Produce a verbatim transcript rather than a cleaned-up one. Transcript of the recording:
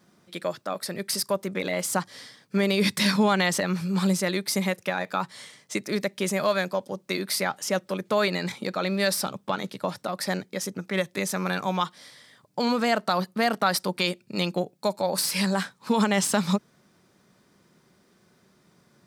kohtauksen yksissä kotibileissä. Mä menin yhteen huoneeseen, mä olin siellä yksin hetken aikaa. Sitten yhtäkkiä siinä oven koputti yksi ja sieltä tuli toinen, joka oli myös saanut paniikkikohtauksen. Ja sitten me pidettiin semmoinen oma, oma verta, vertaistuki niin kuin kokous siellä huoneessa.